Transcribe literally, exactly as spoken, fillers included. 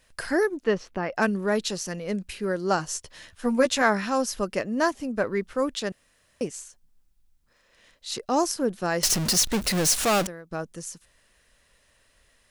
Curb this thy unrighteous and impure lust, from which our house will get nothing but reproach and disgrace. She also advised him to speak to his father about this.